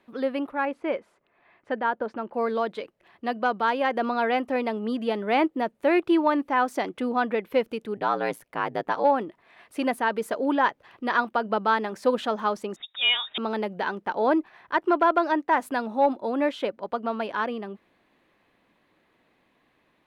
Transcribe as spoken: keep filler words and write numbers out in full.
living crisis. Sa datos ng CoreLogic, nagbabayad ang mga renter ng median rent na thirty-one thousand two hundred fifty-two dollars kada taon. Sinasabi sa ulat na ang pagbaba ng social housing sa mga nagdaang taon at mababang antas ng home ownership o pagmamay-ari ng